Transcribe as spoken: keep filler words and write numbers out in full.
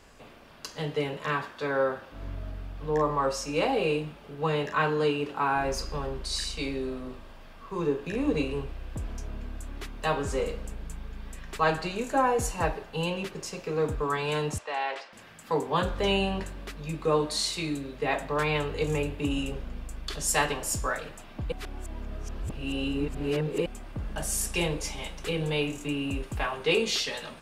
And then after Laura Mercier, when I laid eyes onto Huda Beauty, that was it. Like, do you guys have any particular brands that, for one thing, you go to that brand, it may be a setting spray, a skin tint, it may be foundation,